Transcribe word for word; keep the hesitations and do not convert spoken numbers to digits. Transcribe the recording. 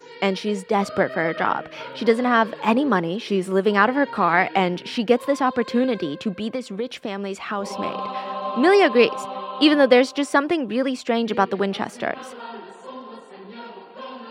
and she's desperate for a job. She doesn't have any money. She's living out of her car, and she gets this opportunity to be this rich family's housemaid. Millie agrees, even though there's just something really strange about the Winchesters.